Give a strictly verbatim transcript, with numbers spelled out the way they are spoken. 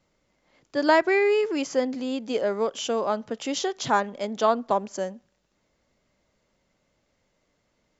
the library recently did a roadshow on Patricia Chan and John Thomson